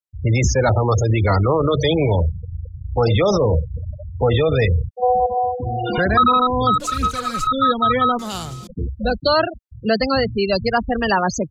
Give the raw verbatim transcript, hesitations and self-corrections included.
Y dice la farmacéutica, no, no tengo. Pues yodo, pues yode. Tenemos chiste en el estudio, Mariela. Doctor, lo tengo decidido, quiero hacerme la vasectomía.